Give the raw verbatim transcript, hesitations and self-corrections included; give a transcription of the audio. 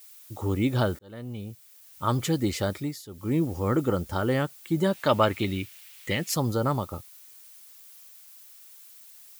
घोरी घालतल्यांनी आमच्या देशांतलीं सगळीं व्हड ग्रंथालयां कित्याक काबार केलीं तेंच समजना म्हाका.